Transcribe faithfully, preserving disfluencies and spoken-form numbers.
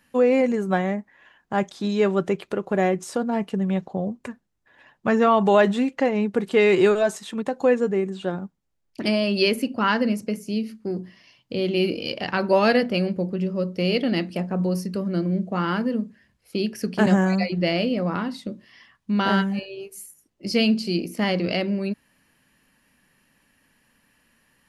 eles, né? Aqui eu vou ter que procurar adicionar aqui na minha conta. Mas é uma boa dica, hein? Porque eu assisti muita coisa deles já. É, e esse quadro em específico, ele agora tem um pouco de roteiro, né? Porque acabou se tornando um quadro fixo, que não era a Aham, ideia, eu acho. é. Mas, gente, sério, é muito.